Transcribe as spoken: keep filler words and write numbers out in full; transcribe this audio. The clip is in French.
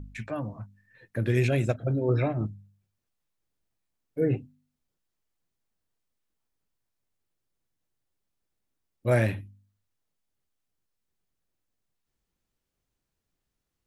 Je sais pas, moi. Quand les gens, ils apprenaient aux gens. Oui, ouais.